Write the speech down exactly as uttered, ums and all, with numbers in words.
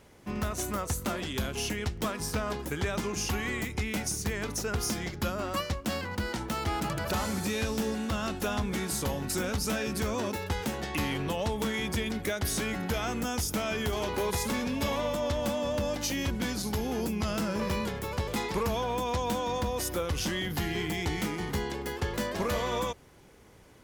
Нас настоящий бальзам для души и сердца всегда. Там, где луна, там и солнце взойдет, и новый день, как всегда, настает. После ночи безлунной просто живи.